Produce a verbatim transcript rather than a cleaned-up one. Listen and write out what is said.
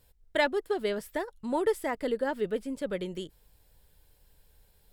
ప్రభుత్వ వ్యవస్థ మూడు శాఖలుగా విభజించబడింది.